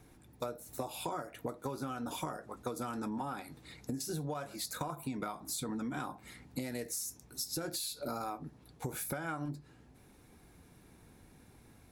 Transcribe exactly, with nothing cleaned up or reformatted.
but the heart, what goes on in the heart, what goes on in the mind. And this is what he's talking about in the Sermon on the Mount. And it's such um, profound